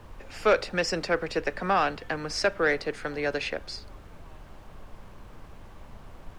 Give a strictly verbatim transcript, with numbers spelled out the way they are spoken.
Foote misinterpreted the command and was separated from the other ships.